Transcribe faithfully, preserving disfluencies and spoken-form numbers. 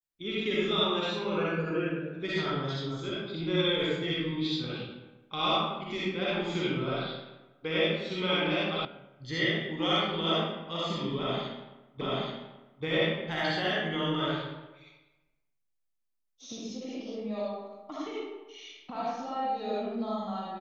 İlk yazılı anlaşma olarak kabul edilen Ateş Anlaşması kimler arasında yapılmıştır? A. Hititler, Mısırlılar. B. Sümerler. C. Urartular, Asurlular. D. Persler, Yunanlar. Hiçbir fikrim yok. Persler diyorum, Yunanlar.